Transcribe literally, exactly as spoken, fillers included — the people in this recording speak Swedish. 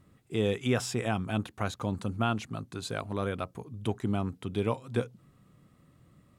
E C M, Enterprise Content Management, det vill säga hålla reda på dokument och de, de,